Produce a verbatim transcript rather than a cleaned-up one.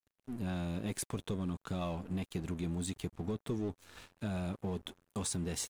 eksportovano kao neke druge muzike, pogotovo od osamdesetih